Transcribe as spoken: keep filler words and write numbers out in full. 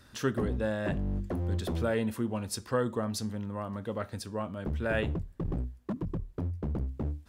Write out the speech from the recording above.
trigger it there, but just play. And if we wanted to program something in the write mode, go back into write mode, play.